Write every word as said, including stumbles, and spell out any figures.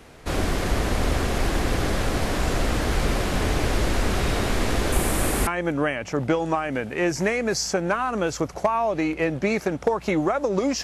Niman Ranch, or Bill Niman. His name is synonymous with quality in beef and pork. He revolutionized